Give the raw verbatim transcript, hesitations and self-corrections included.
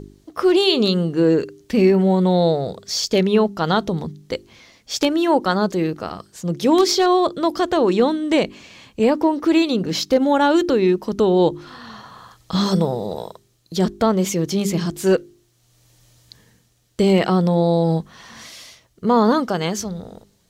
クリーニングっていうものをしてみようかなと思って。してみようかなというか、その業者の方を呼んでエアコンクリーニングしてもらうということを、あの、やったんですよ。人生初。で、あの、まあなんかね、その、